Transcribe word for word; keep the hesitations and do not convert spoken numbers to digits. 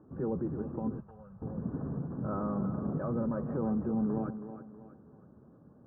feel a bit responsible. Um, yeah, I've got to make sure I'm doing the right